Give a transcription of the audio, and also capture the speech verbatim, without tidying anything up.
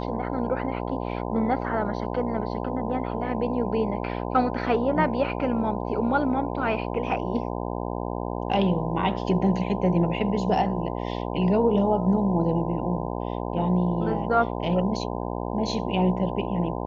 ان احنا نروح نحكي للناس على مشاكلنا مشاكلنا دي هنحلها بيني وبينك. فمتخيله بيحكي لمامتي، امال مامته هيحكي لها ايه؟ ايوه معاكي جدا في الحته دي. ما بحبش بقى ال- الجو اللي هو ابن امه زي ما بنقول يعني. بالظبط. آه، ماشي ماشي في- يعني تربيه يعني